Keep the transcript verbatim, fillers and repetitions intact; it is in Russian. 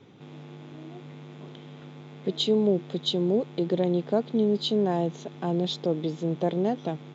почему почему игра никак не начинается она что без интернета